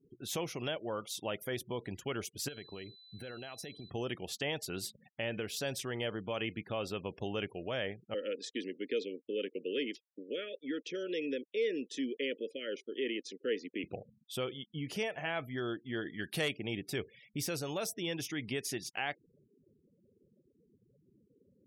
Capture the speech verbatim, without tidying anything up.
social networks like Facebook and Twitter specifically that are now taking political stances and they're censoring everybody because of a political way, or uh, excuse me, because of a political belief, well, you're turning them into amplifiers for idiots and crazy people. So you, you can't have your, your, your cake and eat it too. He says, unless the industry gets its act